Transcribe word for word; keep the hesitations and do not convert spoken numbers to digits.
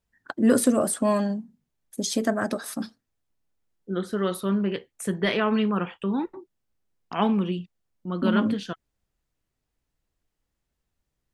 الأقصر وأسوان في الشتاء بقى تحفة. الأقصر وأسوان بجد تصدقي عمري ما رحتهم. عمري ما مم. جربتش.